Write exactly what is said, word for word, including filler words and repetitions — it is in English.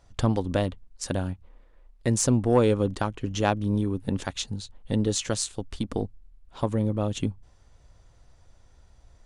"Tumbled bed," said I, "and some boy of a doctor jabbing you with infections, and distressful people hovering about you."